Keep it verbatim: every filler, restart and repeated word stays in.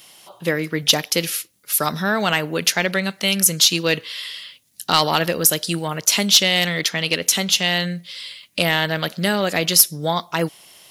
very rejected f- from her when I would try to bring up things, and she would, a lot of it was like, you want attention, or you're trying to get attention. And I'm like, no, like, I just want, I